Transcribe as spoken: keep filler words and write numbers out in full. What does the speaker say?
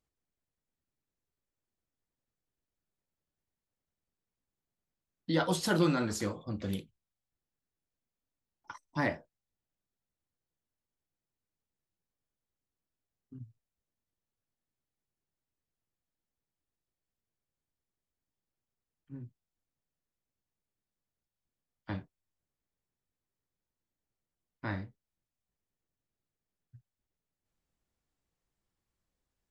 いや、おっしゃる通りなんですよ、本当に。はい。うん。はい。はい。